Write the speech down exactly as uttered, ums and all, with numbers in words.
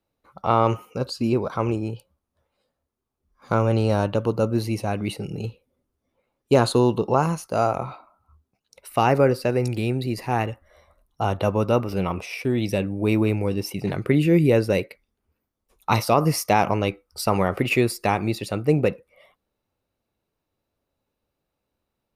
Um, let's see wh- how many how many uh, double doubles he's had recently. Yeah, so the last uh five out of seven games he's had uh double doubles, and I'm sure he's had way way more this season. I'm pretty sure he has like I saw this stat on like somewhere. I'm pretty sure it's Stat Muse or something, but